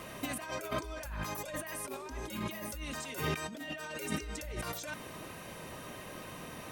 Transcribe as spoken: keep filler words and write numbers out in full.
quiser procurar, pois é só aqui que existe melhores D Js.